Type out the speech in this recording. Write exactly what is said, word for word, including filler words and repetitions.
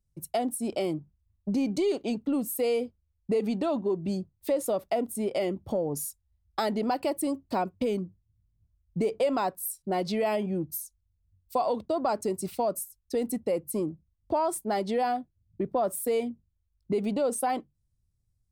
with M T N. The deal includes say Davido go be face of M T N Pulse, and the marketing campaign dey aim at Nigerian youths. For October twenty-fourth, twenty thirteen, Pulse Nigeria report say Davido sign